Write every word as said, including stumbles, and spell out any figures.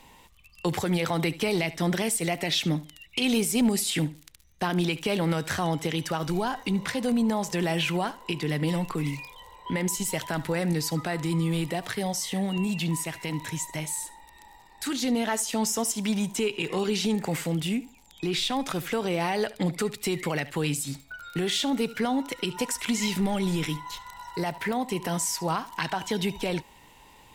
au premier rang desquels la tendresse et l'attachement, et les émotions, parmi lesquelles on notera en territoire d'Oie une prédominance de la joie et de la mélancolie, même si certains poèmes ne sont pas dénués d'appréhension ni d'une certaine tristesse. Toutes générations, sensibilités et origines confondues, les chantres floréales ont opté pour la poésie. Le chant des plantes est exclusivement lyrique. La plante est un soi à partir duquel